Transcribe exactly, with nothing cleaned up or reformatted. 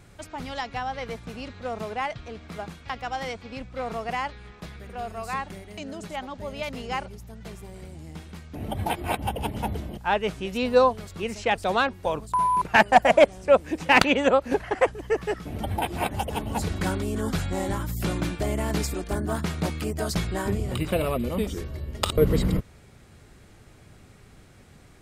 español acaba de decidir prorrogar el acaba de decidir prorrogar prorrogar la industria no podía negar ha decidido irse a tomar por eso se ha ido. Aquí está grabando, ¿no? Sí.